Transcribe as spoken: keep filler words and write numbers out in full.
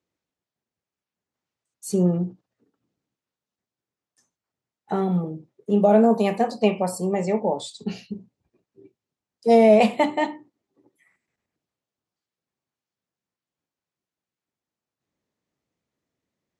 Sim. Amo. Embora não tenha tanto tempo assim, mas eu gosto. É.